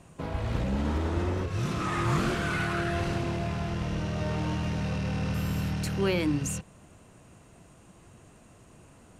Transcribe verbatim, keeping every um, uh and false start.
Twins.